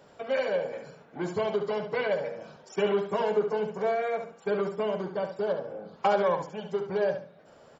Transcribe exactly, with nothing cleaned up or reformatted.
Mère, le sang de ton père, c'est le sang de ton frère, c'est le sang de ta sœur. Alors, s'il te plaît,